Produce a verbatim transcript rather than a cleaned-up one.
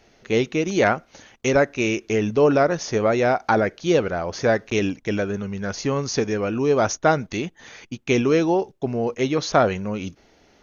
que él quería era que el dólar se vaya a la quiebra, o sea, que, el, que la denominación se devalúe bastante y que luego, como ellos saben, ¿no? Y